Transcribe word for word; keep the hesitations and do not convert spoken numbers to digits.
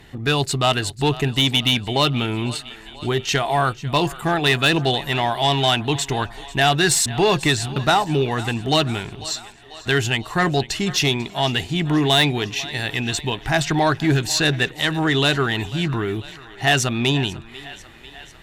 built about his book and D V D Blood Moons, which uh, are both currently available in our online bookstore. Now, this book is about more than blood moons. There's an incredible teaching on the Hebrew language uh, in this book. Pastor Mark, you have said that every letter in Hebrew has a meaning.